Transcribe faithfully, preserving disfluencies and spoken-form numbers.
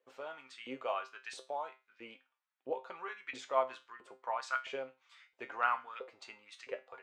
confirming to you guys that despite the what can really be described as brutal price action, the groundwork continues to get put